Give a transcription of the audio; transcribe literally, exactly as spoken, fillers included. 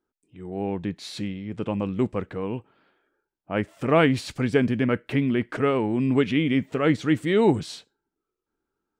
You all did see that on the Lupercal I thrice presented him a kingly crown, which he did thrice refuse.